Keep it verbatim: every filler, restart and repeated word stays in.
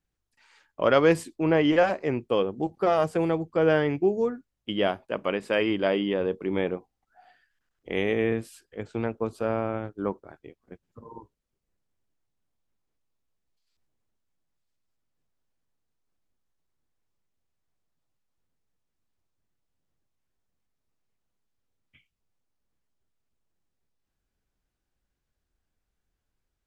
Ahora ves una I A en todo. Busca, hace una búsqueda en Google y ya, te aparece ahí la I A de primero. Es, es una cosa loca, tío. Esto-